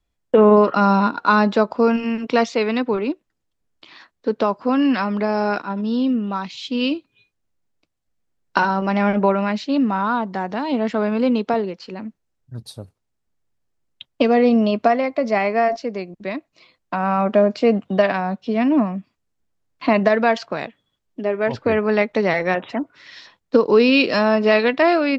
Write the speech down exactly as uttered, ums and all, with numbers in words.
তো আহ আহ, যখন ক্লাস সেভেনে পড়ি, তো তখন আমরা, আমি, মাসি, আহ মানে আমার বড় মাসি, মা আর দাদা এরা সবাই মিলে নেপাল গেছিলাম। আচ্ছা। এবার এই নেপালে একটা জায়গা আছে দেখবে, আহ ওটা হচ্ছে দা- আহ, কি জানো, হ্যাঁ, দরবার স্কোয়ার। দরবার ওকে। স্কোয়ার বলে একটা জায়গা আছে। তো ওই আহ, জায়গাটায় ওই